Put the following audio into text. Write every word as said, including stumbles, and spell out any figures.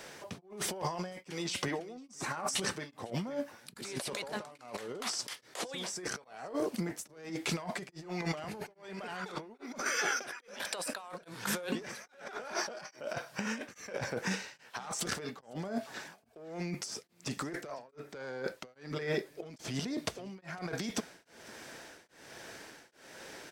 Pulverhanecken ist bei uns. Herzlich willkommen. Wir sind sogar nervös. Du sicher auch, mit zwei knackigen jungen Männern hier im engen Raum. Ich bin das gar nicht gewöhnt. Herzlich willkommen. Und die guten alten Bäumle und Philipp. Und wir haben wieder